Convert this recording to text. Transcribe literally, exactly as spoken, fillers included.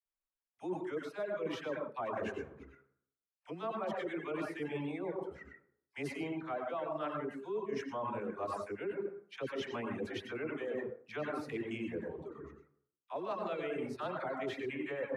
Bu göksel barışla paylaşılır. Bundan başka bir barış zemini yoktur. Mesih'in kalbe alınan lütfu düşmanlığı bastırır, çatışmayı yatıştırır ve canı sevgiyle doldurur. Allah'la ve insan kardeşleriyle